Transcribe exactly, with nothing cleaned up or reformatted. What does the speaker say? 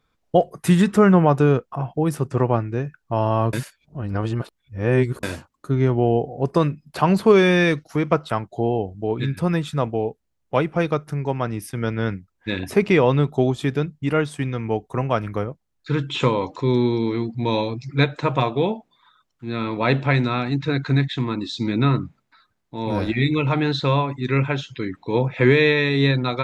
어, 디지털 노마드, 아, 어디서 들어봤는데? 아, 네? 아니, 잠시만. 에이, 그- 네. 그게 뭐, 어떤 장소에 구애받지 않고, 뭐, 네. 인터넷이나 뭐, 와이파이 같은 것만 있으면은, 네. 세계 어느 곳이든 일할 수 있는 뭐, 그런 거 아닌가요? 그렇죠. 그, 뭐, 랩탑하고 그냥 와이파이나 인터넷 커넥션만 있으면은, 어, 네. 여행을 하면서 일을 할 수도 있고, 해외에